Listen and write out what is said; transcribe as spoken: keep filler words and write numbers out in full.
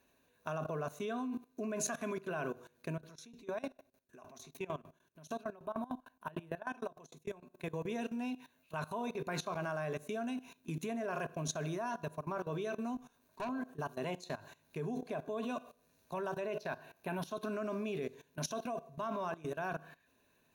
a la población un mensaje muy claro, que nuestro sitio es la oposición. Nosotros nos vamos a liderar la oposición, que gobierne Rajoy, que para eso ha ganado las elecciones y tiene la responsabilidad de formar gobierno con las derechas, que busque apoyo con las derechas, que a nosotros no nos mire. Nosotros vamos a liderar